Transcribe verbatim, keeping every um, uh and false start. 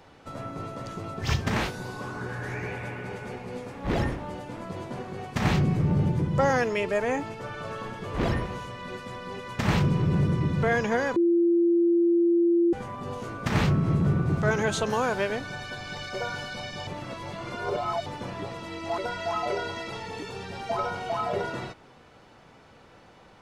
Burn me, baby. Burn her. Burn her some more, baby.